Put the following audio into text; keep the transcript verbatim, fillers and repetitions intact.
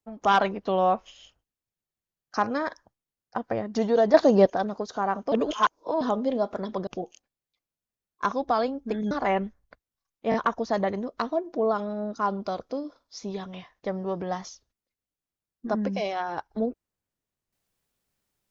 ntar gitu loh. Karena apa ya, jujur aja kegiatan aku sekarang tuh aduh, oh hampir nggak pernah pegang buku. Aku paling hmm. kemarin yang aku sadarin tuh aku kan pulang kantor tuh siang ya, jam dua belas. Hmm. Tapi kayak mungkin